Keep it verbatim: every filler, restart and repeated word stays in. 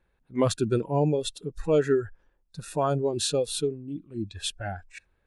It must have been almost a pleasure to find oneself so neatly dispatched.